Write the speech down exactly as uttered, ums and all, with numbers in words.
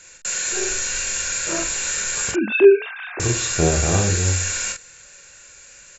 Русское радио.